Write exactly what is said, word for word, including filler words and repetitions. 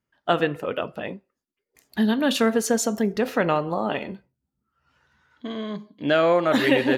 of info dumping. And I'm not sure if it says something different online. Mm, no, not really. The